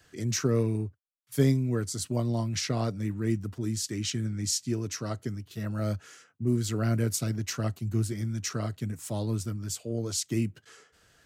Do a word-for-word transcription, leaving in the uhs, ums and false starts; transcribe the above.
intro thing where it's this one long shot and they raid the police station and they steal a truck and the camera moves around outside the truck and goes in the truck and it follows them, this whole escape